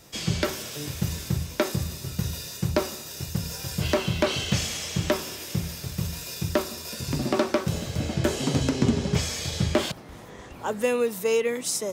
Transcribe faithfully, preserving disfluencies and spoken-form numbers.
I've been with Vader since